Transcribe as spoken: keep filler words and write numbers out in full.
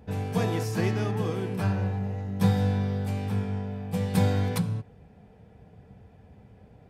when you say the word mine.